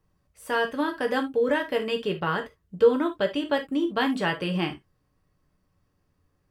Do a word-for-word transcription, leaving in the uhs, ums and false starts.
सातवां कदम पूरा करने के बाद दोनों पति पत्नी बन जाते हैं।